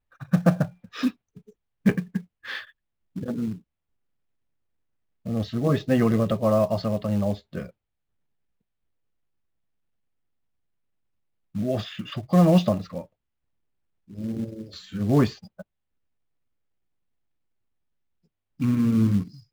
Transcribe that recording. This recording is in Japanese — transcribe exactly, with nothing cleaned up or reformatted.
いや、でも、あの、すごいですね。夜型から朝型に直すって。うわ、そそっから直したんですか？おー、すごいっすね。うーん。